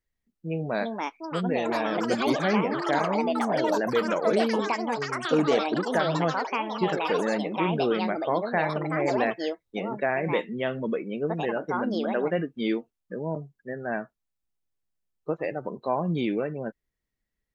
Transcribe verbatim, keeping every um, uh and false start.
Nhưng mà Nhưng mà vấn vấn đề đề là là mình mình thấy chỉ thấy những những cái cái, là bề nổi gọi là, bề nổi, đẹp của bức tranh thôi, ừm, tươi đẹp của bức tranh thôi, khó khăn chứ hay thật là sự là những những cái cái bệnh người nhân mà mà khó bị khăn vấn đề hay đâu có là nhiều, đúng những hông? cái Nên là bệnh nhân mà bị những cái có vấn thể đề là đó vẫn thì có mình nhiều mình á đâu có nhỉ? thấy được nhiều, đúng hông? Nên là có thể là vẫn có nhiều đó, nhưng mà